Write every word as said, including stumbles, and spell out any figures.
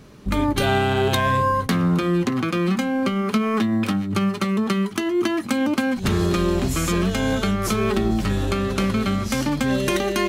Goodbye. Listen to this.